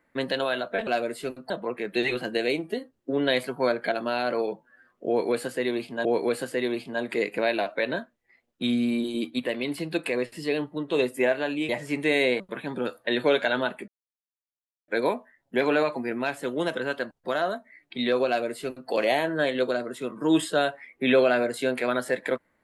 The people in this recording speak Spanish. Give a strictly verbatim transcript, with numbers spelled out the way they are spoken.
no vale la pena la versión, porque te digo, o sea, de veinte, una es el juego del calamar o, o, o esa serie original, o, o esa serie original que, que vale la pena. Y, y también siento que a veces llega un punto de estirar la liga, ya se siente, por ejemplo, el juego del calamar que pegó, luego luego a confirmar segunda, tercera temporada, y luego la versión coreana, y luego la versión rusa, y luego la versión que van a hacer, creo